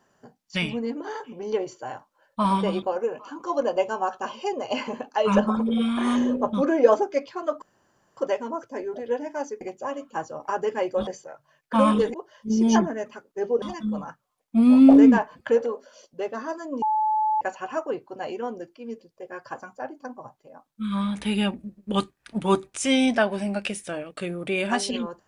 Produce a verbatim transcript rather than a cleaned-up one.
네. 주문이 막 밀려 있어요. 아, 근데 이거를 한꺼번에 내가 막 다 해내. 알죠? 막 아, 불을 여섯 개 켜놓고 내가 막 다 요리를 해가지고 되게 짜릿하죠. 아, 내가 이걸 했어요. 아, 그런데도 음, 시간 안에 다 내보내 해냈구나. 어, 음, 내가 그래도 내가 하는 일 내가 잘하고 있구나 이런 느낌이 들 때가 가장 짜릿한 것 같아요. 아, 되게 멋, 멋지다고 생각했어요. 그 요리 하시는 아니요.